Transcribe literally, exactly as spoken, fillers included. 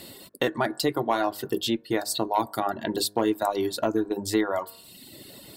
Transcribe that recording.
It might take a while for the G P S to lock on and display values other than zero.